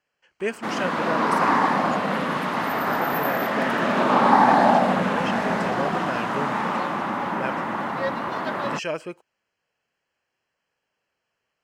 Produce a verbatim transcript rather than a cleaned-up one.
بفروشن بدن به سرمایه‌گذاران. تمام مردم نبود. شاید فکر